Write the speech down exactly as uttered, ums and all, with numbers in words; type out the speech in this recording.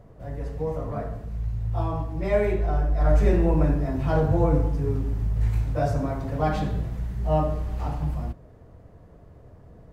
I guess both are right. Um, married an Eritrean woman and had a boy to the best of my recollection. Um, I'm fine.